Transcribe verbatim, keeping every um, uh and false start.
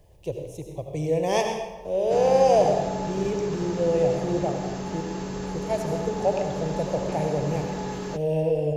เกือบสิบกว่าปีแล้วนะเออดีดีเลยอ่ะคือแบบคือถ้าสมมติทุกครบคงจะตกใจกว่านี้เออ